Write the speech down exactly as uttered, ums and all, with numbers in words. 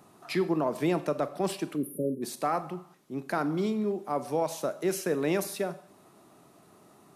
Artigo noventa da Constituição do Estado, encaminho a Vossa Excelência